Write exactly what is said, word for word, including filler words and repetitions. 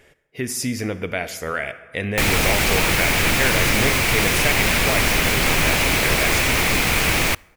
his season of The Bachelorette, and then was also The Bachelor in Paradise. Nick came in second twice.